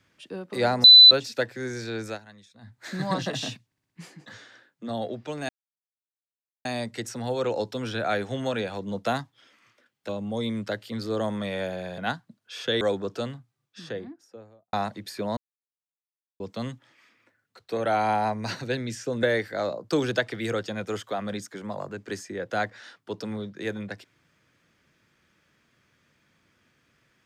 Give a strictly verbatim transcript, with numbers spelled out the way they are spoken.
Č- ja môžem dať tak, že zahraničné. Môžeš. No úplne, keď som hovoril o tom, že aj humor je hodnota, to môjim takým vzorom je na Shay Robotham, Shay mm-hmm. a Y Robotham, ktorá má veľmi silný beh, a to už je také vyhrotené trošku americké, že mala depresie a tak. Potom jeden taký